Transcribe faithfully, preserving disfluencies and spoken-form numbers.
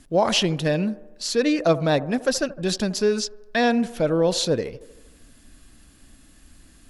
Washington, city of magnificent distances and federal city.